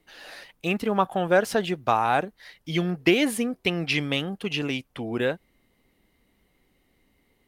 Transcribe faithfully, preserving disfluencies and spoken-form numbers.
entre uma conversa de bar e um desentendimento de leitura